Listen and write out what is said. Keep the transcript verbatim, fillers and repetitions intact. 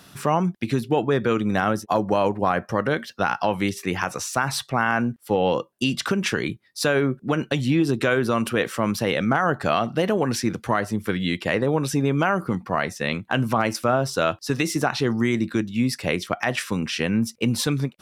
from, because what we're building now is a worldwide product that obviously has a SaaS plan for each country. So when a user goes onto it from, say, America, they don't want to see the pricing for the U K. They want to see the American pricing and vice versa. So this is actually a really good use case for edge functions in something